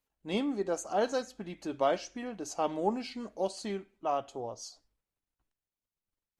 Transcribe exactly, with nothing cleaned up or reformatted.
Nehmen wir das allseits beliebte Beispiel des harmonischen Oszillators.